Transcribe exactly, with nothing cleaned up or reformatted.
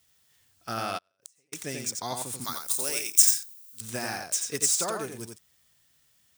uh, take things off of my plate that it started with